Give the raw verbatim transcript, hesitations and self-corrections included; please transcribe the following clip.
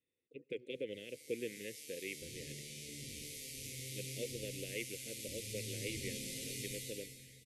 كرة القدم أنا أعرف كل الناس تقريبا يعني، من أصغر لعيب لحد أكبر لعيب. يعني أنا عندي مثلا